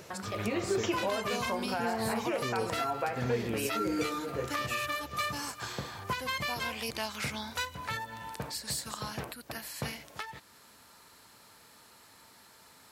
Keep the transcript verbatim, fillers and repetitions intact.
뉴스 어디선가 사실 없다면 말씀드리고 de parler d'argent, ce sera tout à fait